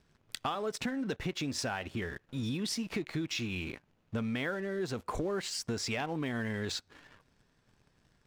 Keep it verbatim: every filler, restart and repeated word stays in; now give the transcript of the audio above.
Uh, let's turn to the pitching side here. Yusei Kikuchi, the Mariners, of course, the Seattle Mariners.